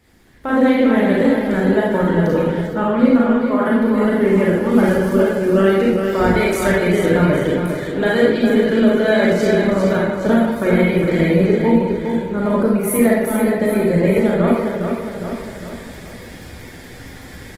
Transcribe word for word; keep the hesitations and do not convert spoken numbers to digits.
പതിനായിട്ട് വേണ്ടത് നല്ല കോട്ടൺ തുണി. നോർമലി നമ്മൾ കോട്ടൺ തുണികൾ പിഴിഞ്ഞെടുക്കുമ്പോൾ നല്ല പ്യൂറായിട്ട് പാട്ട് എക്സ്ട്രാക്ട് ചെയ്ത് എടുക്കാൻ പറ്റും. അല്ലാതെ ഈ വീട്ടിലൊക്കെ അടിച്ച് കഴിയുമ്പോൾ അത്ര ഫൈനായിട്ട് കിട്ടില്ല. ഇതിപ്പോൾ നമുക്ക് മിക്സിയിൽ അടിക്കാനായിട്ട് തന്നെ ഇതില്ലേ കണ്ടോ